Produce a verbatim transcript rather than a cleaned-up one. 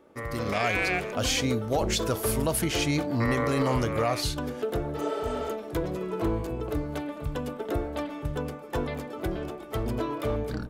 Delight as she watched the fluffy sheep nibbling on the grass.